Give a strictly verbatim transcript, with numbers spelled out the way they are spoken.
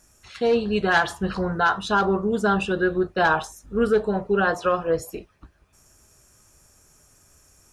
خیلی درس میخوندم. شب و روزم شده بود درس. روز کنکور از راه رسید.